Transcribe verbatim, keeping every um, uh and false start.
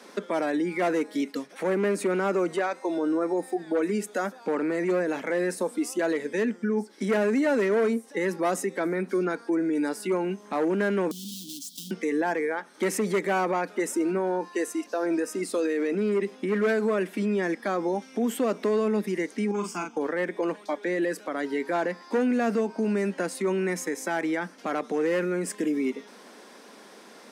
para Liga de Quito. Fue mencionado ya como nuevo futbolista por medio de las redes oficiales del club y a día de hoy es básicamente una culminación a una novela larga, que si llegaba, que si no, que si estaba indeciso de venir, y luego al fin y al cabo puso a todos los directivos a correr con los papeles para llegar con la documentación necesaria para poderlo inscribir.